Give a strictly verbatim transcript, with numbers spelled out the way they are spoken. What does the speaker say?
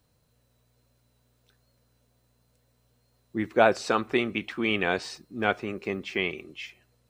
We've got something between us nothing can change.